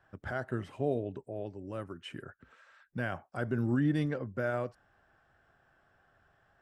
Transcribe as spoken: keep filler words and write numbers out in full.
The Packers hold all the leverage here. Now, I've been reading about